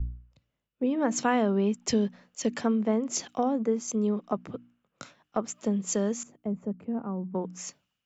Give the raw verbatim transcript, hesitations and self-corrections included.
We must find a way to circumvent all these new op- obstacles and secure our votes.